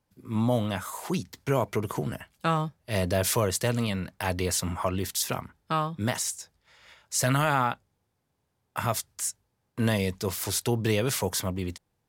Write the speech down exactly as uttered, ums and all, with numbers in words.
många skitbra produktioner. Ja. Eh, där föreställningen är det som har lyfts fram ja. mest. Sen har jag haft nöjet att få stå bredvid folk som har blivit